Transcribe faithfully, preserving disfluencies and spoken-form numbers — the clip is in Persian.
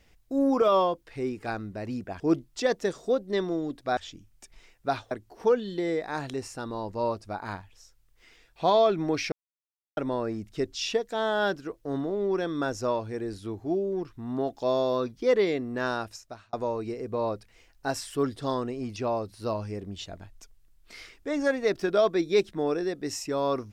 او را پیغمبری بخشید، حجت خود نمود بخشید و کل اهل سماوات و ارض. حال مشاهده فرمایید که چقدر امور مظاهر ظهور مغایر نفس و هوای عباد از سلطان ایجاد ظاهر می شود. بگذارید ابتدا به یک مورد بسیار